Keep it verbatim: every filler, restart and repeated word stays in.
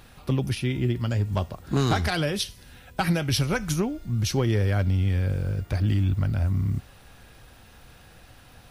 طلبوا شيء مناهب بطأ. هك علاش احنا باش نركزوا بشويه يعني تحليل مناهب